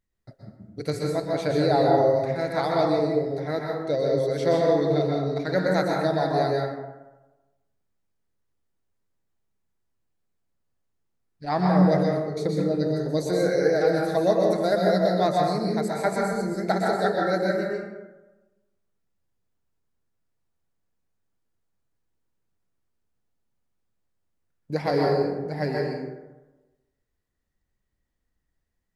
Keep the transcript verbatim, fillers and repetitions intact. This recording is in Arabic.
وتسليمات مشاريع وامتحانات عملي وامتحانات شهر والحاجات بتاعت الجامعة دي يعني. يا عم انا بره اقسم بالله ده كده بس. يعني اتخرجت فاهم بقالك اربع سنين، حاسس حاسس ان انت عايز ترجع الكليه تاني. دي حقيقة دي حقيقة.